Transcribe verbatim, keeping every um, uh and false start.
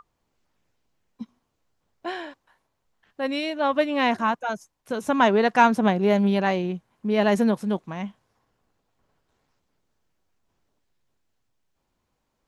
แล้วนี้เราเป็นยังไงคะตอนสสมัยวีรกรรมสมัยเรียนมีอะไรมีอะไรสนุกสนุกไหม